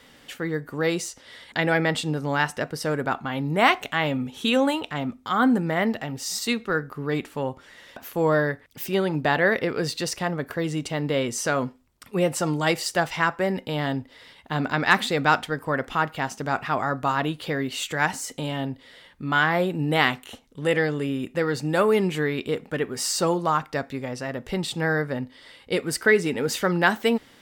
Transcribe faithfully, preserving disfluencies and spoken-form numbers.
for your grace. I know I mentioned in the last episode about my neck. I am healing. I am on the mend. I'm super grateful for feeling better. It was just kind of a crazy ten days. So we had some life stuff happen, and um, I'm actually about to record a podcast about how our body carries stress, and my neck, literally, there was no injury, it, but it was so locked up, you guys. I had a pinched nerve, and it was crazy, and it was from nothing.